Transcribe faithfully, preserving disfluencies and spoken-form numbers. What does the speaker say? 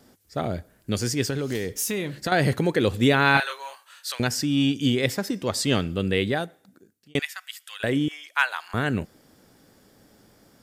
¿sabes? No sé si eso es lo que... Sí. ¿Sabes? Es como que los diálogos son así. Y esa situación donde ella tiene esa pistola ahí a la mano.